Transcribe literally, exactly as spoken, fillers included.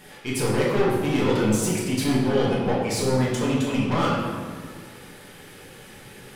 It's a record field and sixty-two more than what we saw in twenty twenty-one.